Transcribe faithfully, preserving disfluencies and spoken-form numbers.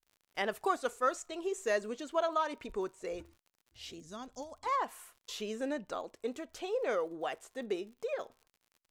And of course, the first thing he says, which is what a lot of people would say, she's on O F. She's an adult entertainer. What's the big deal?